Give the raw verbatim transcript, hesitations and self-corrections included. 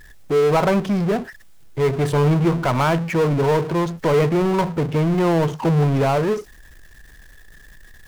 de Barranquilla, eh, que son indios Camacho y los otros, todavía tienen unos pequeños comunidades